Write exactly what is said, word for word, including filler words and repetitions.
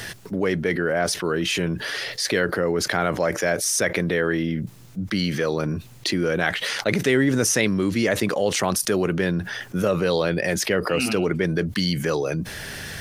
way bigger aspiration. Scarecrow was kind of like that secondary B villain to an action. Like if they were even the same movie, I think Ultron still would have been the villain and Scarecrow mm. still would have been the B villain.